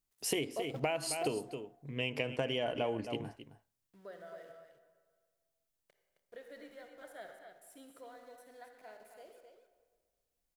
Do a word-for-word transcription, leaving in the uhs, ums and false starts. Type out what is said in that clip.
Sí, sí, vas tú. Me encantaría la última. Bueno, a ver, a ver. ¿Preferiría pasar cinco años en la cárcel